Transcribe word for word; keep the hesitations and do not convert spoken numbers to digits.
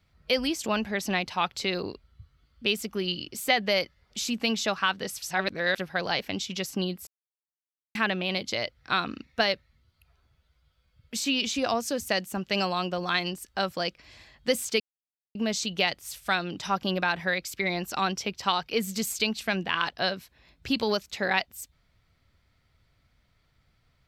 at least one person I talked to basically said that she thinks she'll have this for the rest of her life and she just needs how to manage it. Um, but she she also said something along the lines of like the stigma she gets from talking about her experience on TikTok is distinct from that of people with Tourette's.